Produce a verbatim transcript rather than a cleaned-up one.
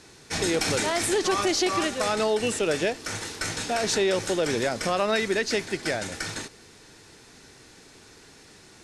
şey yapılabilir. Ben size çok teşekkür ediyorum. Tane olduğu sürece her şey yapılabilir. Yani taranayı bile çektik yani.